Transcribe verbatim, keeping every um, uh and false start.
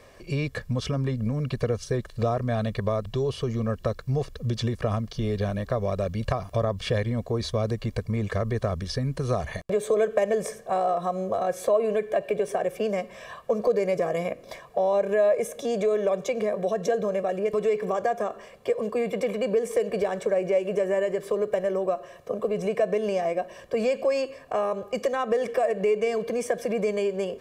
एक मुस्लिम लीग नून की तरफ से इक़्तिदार में आने के बाद दो सौ यूनिट तक मुफ्त बिजली फ्राहम किए जाने का वादा भी था और अब शहरियों को इस वादे की तकमील का बेताबी से इंतजार है। जो सोलर पैनल्स हम सौ यूनिट तक के जो सारिफीन हैं उनको देने जा रहे हैं और इसकी जो लॉन्चिंग है बहुत जल्द होने वाली है। वो जो एक वादा था कि उनको यूटिलिटी बिल से उनकी जान छुड़ाई जाएगी, ज़ाहिर है जब सोलर पैनल होगा तो उनको बिजली का बिल नहीं आएगा, तो ये कोई इतना बिल दे दें उतनी सब्सिडी देने नहीं।